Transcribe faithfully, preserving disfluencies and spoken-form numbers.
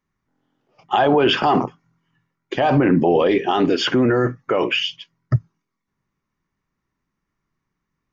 I was Hump, cabin boy on the schooner Ghost.